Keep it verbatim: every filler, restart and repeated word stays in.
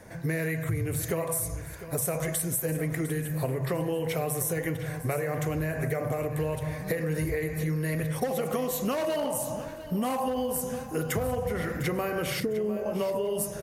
Mary, Queen of Scots. Her subjects since then have included Oliver Cromwell, Charles the Second, Marie Antoinette, the Gunpowder Plot, Henry the Eighth, you name it. Also, of course, novels! Novels! The twelve Jemima Shaw novels.